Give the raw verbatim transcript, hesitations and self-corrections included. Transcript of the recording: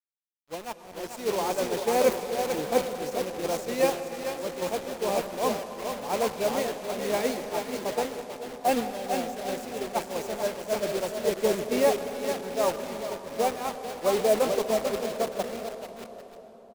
ونحن نسير على مشارف تهدد السنة الدراسية وتهدد هدم على الجميع أن يعيش حقيقة أننا سنسير نحو سنة دراسية كارثية في الجامعة، وإذا لم تكن ترتقي